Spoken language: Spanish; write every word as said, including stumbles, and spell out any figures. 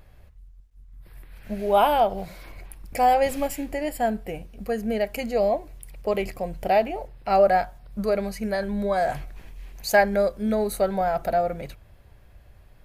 Wow, cada vez más interesante. Pues mira que yo, por el contrario, ahora duermo sin almohada. O sea, no, no uso almohada para dormir.